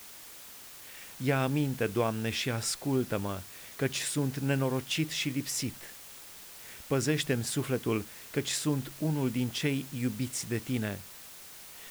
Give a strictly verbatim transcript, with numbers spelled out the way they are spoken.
Ia aminte, Doamne, și ascultă-mă, căci sunt nenorocit și lipsit. Păzește-mi sufletul, căci sunt unul din cei iubiți de Tine.